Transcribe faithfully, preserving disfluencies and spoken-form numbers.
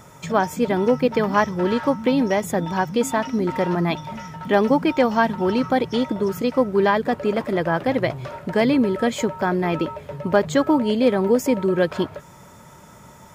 देशवासी रंगों के त्योहार होली को प्रेम व सद्भाव के साथ मिलकर मनाएं। रंगों के त्योहार होली पर एक दूसरे को गुलाल का तिलक लगाकर व गले मिलकर शुभकामनाएं दें। बच्चों को गीले रंगों से दूर रखें।